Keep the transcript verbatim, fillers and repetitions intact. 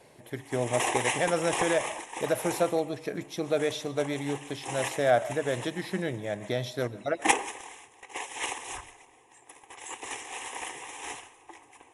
Türkiye olması gereken. En azından şöyle ya da fırsat oldukça üç yılda beş yılda bir yurt dışına seyahati de bence düşünün yani gençler olarak.